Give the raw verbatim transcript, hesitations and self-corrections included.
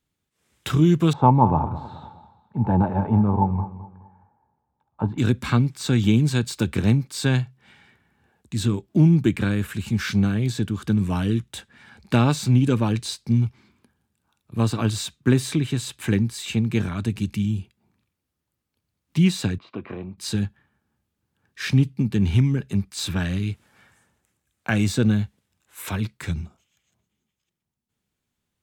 Trüber Sommer war's in deiner Erinnerung, als ihre Panzer jenseits der Grenze, dieser unbegreiflichen Schneise durch den Wald, das niederwalzten, was als blässliches Pflänzchen gerade gedieh. Diesseits der Grenze schnitten den Himmel entzwei eiserne Falken.